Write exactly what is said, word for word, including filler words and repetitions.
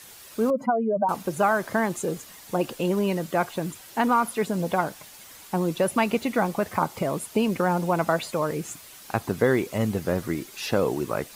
We will tell you about bizarre occurrences like alien abductions and monsters in the dark. And we just might get you drunk with cocktails themed around one of our stories. At the very end of every show, we like